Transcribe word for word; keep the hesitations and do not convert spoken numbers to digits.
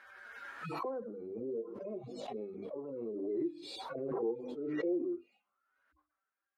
Hardly more fascinating around the waist and across their shoulders.